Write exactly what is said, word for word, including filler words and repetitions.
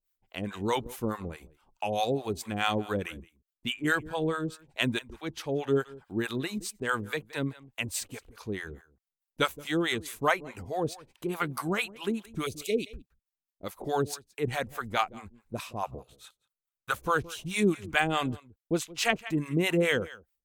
and roped firmly. All was now ready. The ear pullers and the twitch holder released their victim and skipped clear. The furious, frightened horse gave a great leap to escape. Of course, it had forgotten the hobbles. The first huge bound was checked in midair.